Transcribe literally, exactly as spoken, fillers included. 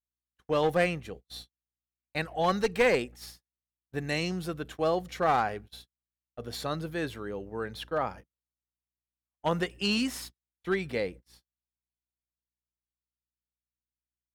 twelve angels. And on the gates, the names of the twelve tribes of the sons of Israel were inscribed. On the east, three gates.